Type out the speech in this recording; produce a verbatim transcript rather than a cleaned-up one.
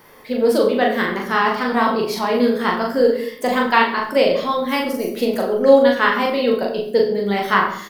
พิมพ์รู้สึกมีปัญหานะคะทางเราอีกช้อยหนึ่งค่ะก็คือจะทำการอัปเกรดห้องให้คุณสนิทพิมพ์กับลูกๆนะคะให้ไปอยู่กับอีกตึกหนึ่งเลยค่ะ